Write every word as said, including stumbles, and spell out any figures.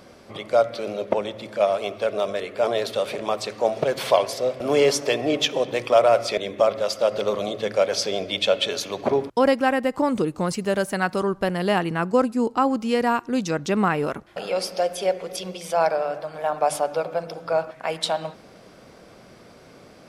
Implicat în politica internă americană este o afirmație complet falsă. Nu este nici o declarație din partea Statelor Unite care să indice acest lucru. O reglare de conturi, consideră senatorul P N L Alina Gorghiu, audierea lui George Maior. E o situație puțin bizară, domnule ambasador, pentru că aici nu